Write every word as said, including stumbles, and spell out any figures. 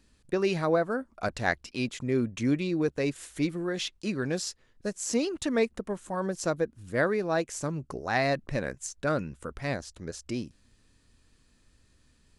Billy, however, attacked each new duty with a feverish eagerness that seemed to make the performance of it very like some glad penance done for past misdeed.